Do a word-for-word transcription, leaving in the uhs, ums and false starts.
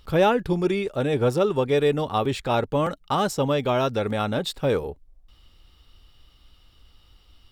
ખયાલઠુમરી અને ગઝલ વગેરેનો આવિષ્કાર પણ આ સમયગાળા દરમિયાન જ થયો.